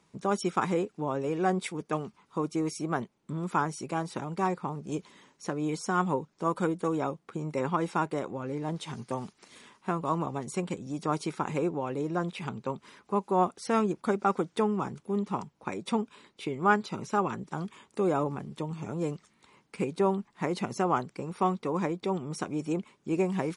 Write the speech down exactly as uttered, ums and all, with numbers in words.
多次發起和你 lunch 活動，號召市民午飯時間上街抗議。十二月三號，多區都有遍地開花嘅和你 lunch 行動。香港網民星期二再次發起和你 lunch 行動，各個商業區包括中環、觀塘、葵涌、荃灣、長沙灣等都有民眾響應。其中喺長沙灣，警方早喺中午十二點已經喺